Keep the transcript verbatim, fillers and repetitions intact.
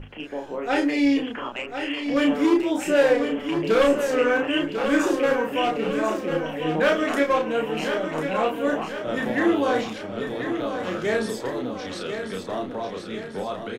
people who are I mean, is coming. I mean, when people say, don't surrender, this is what we're fucking talking about. Never give up, never surrender. Now, if you're like, if you're like, against, against,